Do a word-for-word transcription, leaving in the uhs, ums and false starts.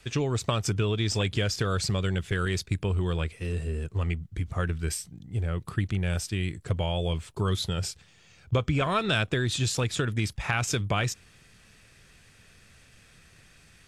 Individual responsibilities, like, yes, there are some other nefarious people who are like, eh, let me be part of this, you know, creepy, nasty cabal of grossness. But beyond that, there's just like sort of these passive bystanders.